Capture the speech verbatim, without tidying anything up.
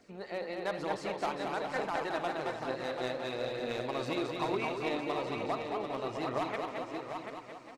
نبذة بسيطة عن المركز. عندنا مركز مناظير قوي، مناظير بطن ومناظير رحم.